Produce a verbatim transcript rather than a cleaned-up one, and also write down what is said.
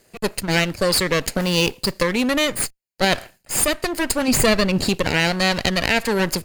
cooked mine closer to twenty-eight to thirty minutes, but set them for twenty-seven and keep an eye on them. And then afterwards, of